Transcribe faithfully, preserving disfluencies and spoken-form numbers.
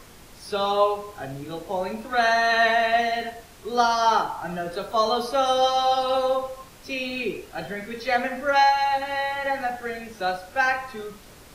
So, a needle pulling thread. La, a note to follow. So, tea, a drink with jam and bread. And that brings us back to